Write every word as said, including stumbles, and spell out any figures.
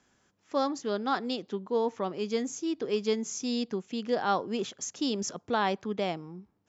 firms will not need to go from agency to agency to figure out which schemes apply to them